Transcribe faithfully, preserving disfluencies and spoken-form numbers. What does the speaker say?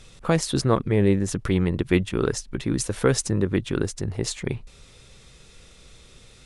Christ was not merely the supreme individualist, but he was the first individualist in history.